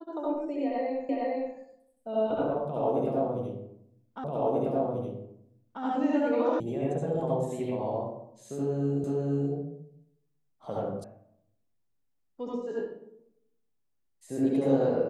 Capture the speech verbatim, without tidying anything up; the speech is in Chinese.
东西啊？对不起啊，对不起呃，那我问你，那我问你，那我问你，那我问你，啊，就是这个你的这个东西哦，是很不是是一个